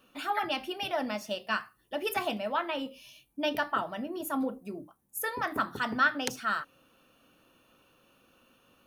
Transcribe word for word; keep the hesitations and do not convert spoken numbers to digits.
ถ้าวันนี้พี่ไม่เดินมาเช็คอะแล้วพี่จะเห็นไหมว่าในในกระเป๋ามันไม่มีสมุดอยู่ซึ่งมันสำคัญมากในฉาก